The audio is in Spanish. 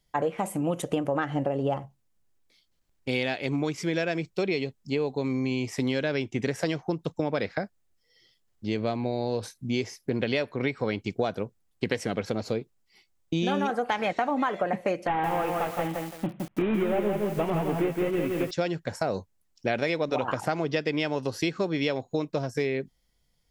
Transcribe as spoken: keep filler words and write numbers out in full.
pareja hace mucho tiempo más en realidad. Era, es muy similar a mi historia. Yo llevo con mi señora veintitrés años juntos como pareja. Llevamos diez, en realidad corrijo, veinticuatro. Qué pésima persona soy. No, Y, no, yo también, estamos mal con las fechas hoy, José. y llevamos, vamos a cumplir este año dieciocho años casados. La verdad que cuando nos Wow. casamos ya teníamos dos hijos, vivíamos juntos hace